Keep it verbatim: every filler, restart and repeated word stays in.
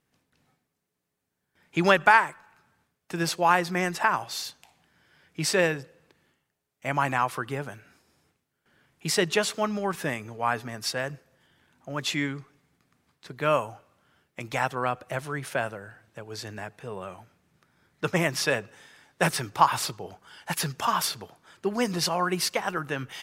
He went back to this wise man's house. He said, am I now forgiven? He said, just one more thing, the wise man said. I want you to go and gather up every feather that was in that pillow. The man said, that's impossible. That's impossible. The wind has already scattered them.